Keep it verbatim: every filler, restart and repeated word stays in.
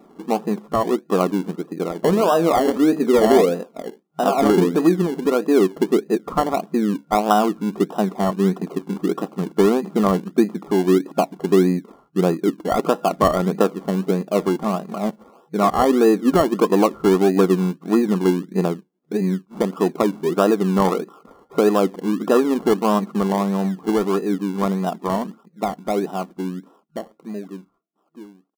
small things to start with, but I do think it's a good idea. Oh no, I, I agree it's a good idea. I, I, I think the reason it's a good idea is because it, it kind of actually allows you to take out the inconsistency of the customer experience. You know, digital we expect to be, you know, it, I press that button, it does the same thing every time, right? You know, I live, you guys have got the luxury of all living reasonably, you know, in central places. I live in Norwich. So, like, going into a branch and relying on whoever it is who's running that branch, that they have the best mortgage skills